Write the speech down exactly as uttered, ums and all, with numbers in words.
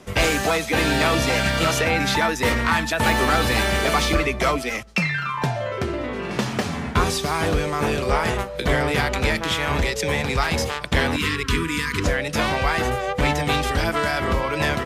Hey, boys good and he knows it. He don't say it, he shows it. I'm just like the DeRozan. If I shoot it, it goes in. I spy with my little light. A girlie I can get cause she don't get too many likes. A curly headed cutie I can turn into my wife. Wait to mean forever, ever, or to never.